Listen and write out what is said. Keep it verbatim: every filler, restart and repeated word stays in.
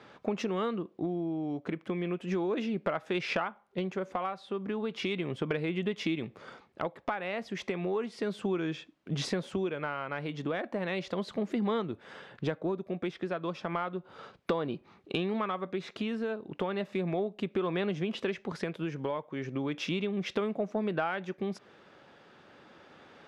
Continuando o Cripto Minuto de hoje, para fechar, a gente vai falar sobre o Ethereum, sobre a rede do Ethereum. Ao que parece, os temores de, censuras, de censura na, na rede do Ether, né, estão se confirmando, de acordo com um pesquisador chamado Tony. Em uma nova pesquisa, o Tony afirmou que pelo menos vinte e três por cento dos blocos do Ethereum estão em conformidade com